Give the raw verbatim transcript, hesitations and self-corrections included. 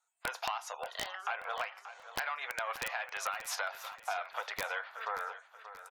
It's possible. I, like, I don't even know if they had design stuff um, put together for... for